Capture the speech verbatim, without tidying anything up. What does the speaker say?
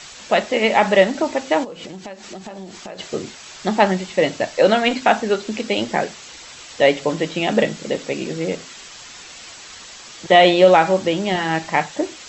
Pode ser a branca ou pode ser a roxa. Não faz, não faz, não faz, tipo, não faz muita diferença. Eu normalmente faço risoto com o que tem em casa. Daí, tipo, ontem eu tinha a branca, daí eu peguei e usei. Daí eu lavo bem a casca.